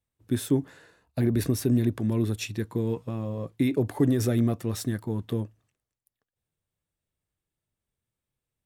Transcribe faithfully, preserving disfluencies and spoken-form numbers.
pisu a kdybychom se měli pomalu začít jako uh, i obchodně zajímat vlastně jako o to,